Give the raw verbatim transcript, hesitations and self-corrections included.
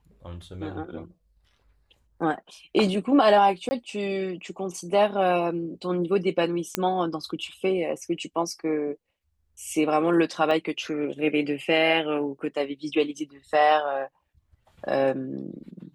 en une Mmh, semaine ou mmh, quoi. mmh. Ouais. Et du coup, à l'heure actuelle, tu tu considères, hem, ton niveau d'épanouissement dans ce que tu fais, est-ce que tu penses que c'est vraiment le travail que tu rêvais de faire, ou que tu avais visualisé de faire, heu, hem?